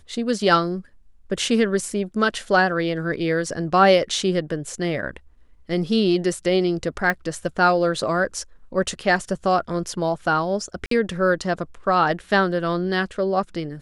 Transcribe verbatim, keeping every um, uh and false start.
She was young, but she had received much flattery in her ears, and by it she had been snared. And he, disdaining to practice the fowler's arts, or to cast a thought on small fowls, appeared to her to have a pride founded on natural loftiness.